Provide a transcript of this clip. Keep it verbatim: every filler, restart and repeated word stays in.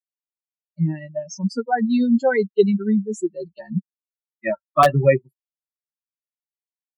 And uh, so I'm so glad you enjoyed getting to revisit it again. Yeah, by the way,